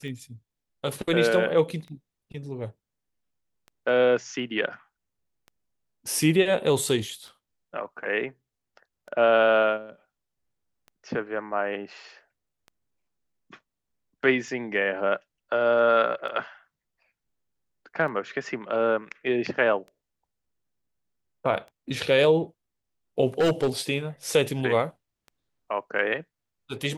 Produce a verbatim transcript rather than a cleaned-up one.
Sim, sim. Afeganistão Uh, é o quinto, quinto lugar. a Síria. Síria é o sexto. Ok. Uh, deixa eu ver mais. País em guerra. Uh, caramba, esqueci-me. Uh, Israel. Pá, Israel ou, ou Palestina, sétimo Sim. lugar. Ok. Diz